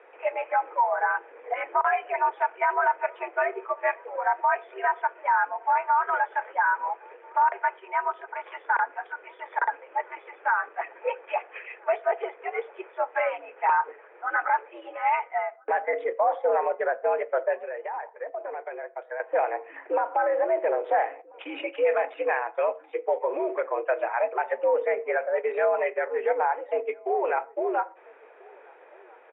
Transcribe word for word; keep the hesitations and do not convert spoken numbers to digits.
Che meglio ancora, e poi che non sappiamo la percentuale di copertura, poi sì la sappiamo, poi no, non la sappiamo, poi vacciniamo sopra i sessanta, sotto i sessanta, in mezzo ai sessanta, questa gestione schizofrenica non avrà fine. Eh. Ma se ci fosse una motivazione di proteggere gli altri, potremmo prendere in considerazione, ma palesemente non c'è. Chi, chi è vaccinato si può comunque contagiare, ma se tu senti la televisione e i giornali, senti una, una